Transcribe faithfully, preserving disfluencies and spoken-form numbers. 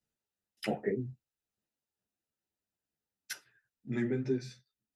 Ok. No inventes.